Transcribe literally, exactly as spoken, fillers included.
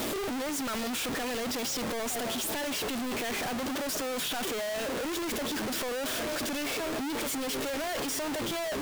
My z mamą szukamy najczęściej po takich starych śpiewnikach, albo po prostu w szafie różnych takich utworów, których nikt nie śpiewa i są takie